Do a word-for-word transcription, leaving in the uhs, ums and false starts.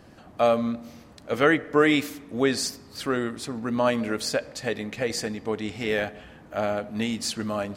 Um, a very brief whiz through sort of reminder of Septed in case anybody here uh, needs reminding.